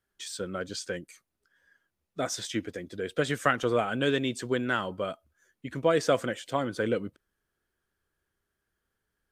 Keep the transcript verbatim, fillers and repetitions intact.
And I just think that's a stupid thing to do, especially with franchises like that. I know they need to win now, but you can buy yourself an extra time and say, look, we